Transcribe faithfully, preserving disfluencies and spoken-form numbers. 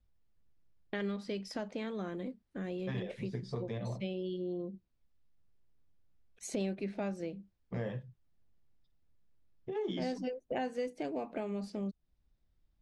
A não ser que só tenha lá, né? Aí a É, gente a não ser fica que um só pouco tenha lá. sem, sem o que fazer. É, e é Mas às isso. vezes, às vezes tem alguma promoção.